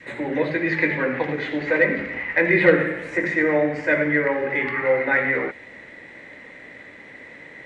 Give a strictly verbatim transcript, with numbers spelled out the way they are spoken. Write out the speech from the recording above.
School. Most of these kids were in public school settings, and these are six-year-old, seven-year-old, eight-year-old, nine-year-old.